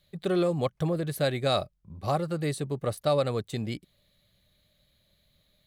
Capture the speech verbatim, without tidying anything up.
చరిత్రలో మొట్టమొదటిసారిగా భారతదేశపు ప్రస్తావన వచ్చింది.